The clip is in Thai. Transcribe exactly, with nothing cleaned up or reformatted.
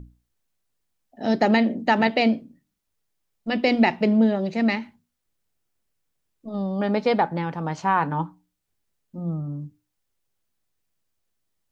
เออแต่มันแต่มันเป็นมันเป็นแบบเป็นเมืองใช่ไหมอืมมันไม่ใช่แบบแนวธรรมชาติเนาะอืม